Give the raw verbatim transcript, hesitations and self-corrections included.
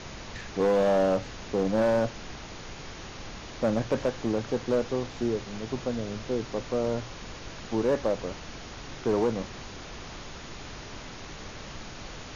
Pues, fue una tan espectacular este plato, sí, un acompañamiento de papa, puré de papa, pero bueno.